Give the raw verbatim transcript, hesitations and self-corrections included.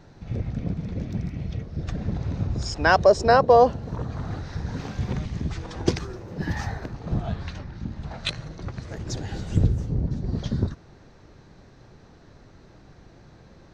Snapper, snapper.